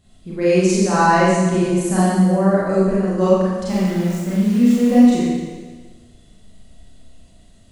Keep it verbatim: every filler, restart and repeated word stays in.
He raised his eyes and gave his son more open a look of tenderness than he usually ventured.